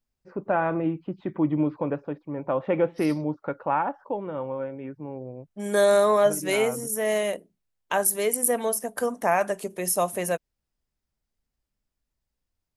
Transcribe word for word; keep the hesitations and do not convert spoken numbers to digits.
Escutar meio que tipo de música quando é só instrumental? Chega a ser música clássica ou não? Ou é mesmo Não, às variado? vezes é, às vezes é música cantada que o pessoal fez